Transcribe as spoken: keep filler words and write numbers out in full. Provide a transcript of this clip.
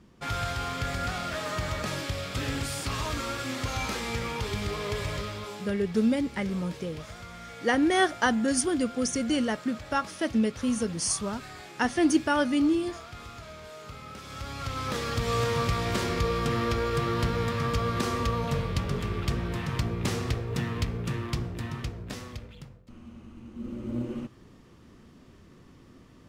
Dans le domaine alimentaire, la mère a besoin de posséder la plus parfaite maîtrise de soi afin d'y parvenir.